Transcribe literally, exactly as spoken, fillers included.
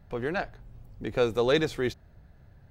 of your neck, because the latest research